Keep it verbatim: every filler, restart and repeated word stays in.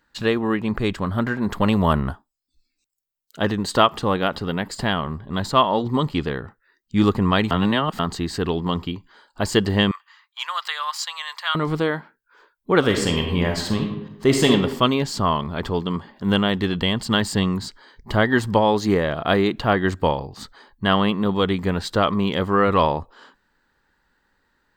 Today we're reading page one hundred twenty-one. I didn't stop till I got to the next town, and I saw Old Monkey there. "You looking mighty fine now, Fancy," said Old Monkey. I said to him, "You know what they all singing in town over there?" "What are they singing?" he asked me. "They singing the funniest song," I told him, and then I did a dance and I sings, "Tiger's balls, yeah, I ate tiger's balls. Now ain't nobody gonna stop me ever at all."